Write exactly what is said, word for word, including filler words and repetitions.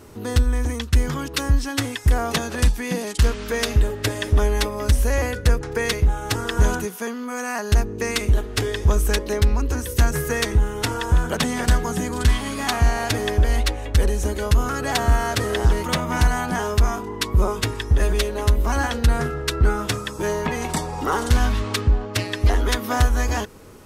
Beleza rosto angelical. Eu arrepiei, topei. Mano, você topei. Deus te fez morar lá, pei. Você tem muito sacê. Pra ti eu não consigo negar, bebê. Pede só que eu vou dar, bebê. Provar não vou, vou. Baby, não fala não, não, baby. My love, quer me fazer